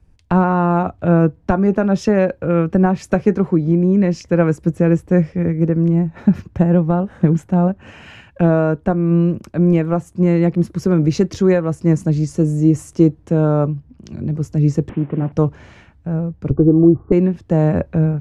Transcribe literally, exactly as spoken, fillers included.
A uh, tam je ta naše, uh, ten náš vztah je trochu jiný, než teda ve specialistech, kde mě péroval neustále. Uh, tam mě vlastně nějakým způsobem vyšetřuje, vlastně snaží se zjistit, uh, nebo snaží se přijít na to, uh, protože můj syn v té, uh,